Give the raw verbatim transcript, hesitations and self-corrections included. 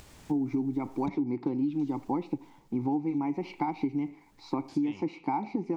o jogo de aposta, o mecanismo de aposta, envolvem mais as caixas, né? Só que Sim. essas caixas,